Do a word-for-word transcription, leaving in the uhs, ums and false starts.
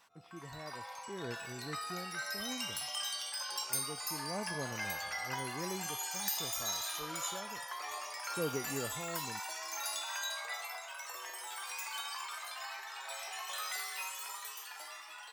want you to have a spirit in which you understand them, and that you love one another, and are willing to sacrifice for each other, so that your home and